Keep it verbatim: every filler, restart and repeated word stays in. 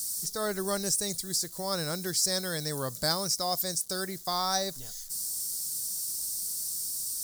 He started to run this thing through Saquon and under center, and they were a balanced offense, thirty-five. Yeah.